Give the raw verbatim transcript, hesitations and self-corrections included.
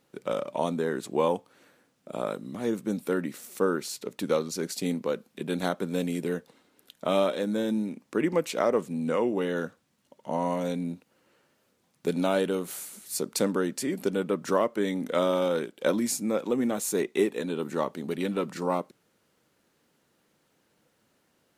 uh, on there as well. Uh, it might have been thirty-first of two thousand sixteen, but it didn't happen then either. Uh, and then pretty much out of nowhere on the night of September eighteenth, it ended up dropping, uh, at least, not, let me not say it ended up dropping, but he ended up dropping